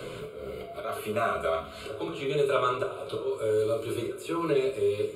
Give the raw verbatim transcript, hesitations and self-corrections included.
raffinata, come ci viene tramandato, eh, l'amplificazione è